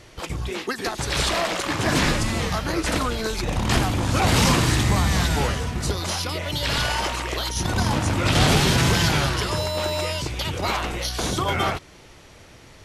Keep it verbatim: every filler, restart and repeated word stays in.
We've got some challenge contestants, amazing arenas, and a surprise for you. So sharpen your knives, place your bets, and enjoy the prize. So much.